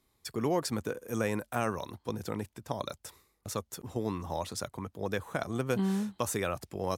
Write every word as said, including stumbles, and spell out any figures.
psykolog som heter Elaine Aron på nittonhundranittiotalet. Alltså att hon har så att säga kommit på det själv mm. baserat på